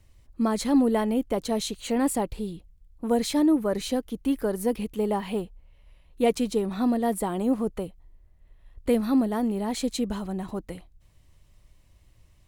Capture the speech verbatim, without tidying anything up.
माझ्या मुलाने त्याच्या शिक्षणासाठी वर्षानुवर्षं किती कर्ज घेतलेलं आहे याची जेव्हा मला जाणीव होते तेव्हा मला निराशेची भावना होते.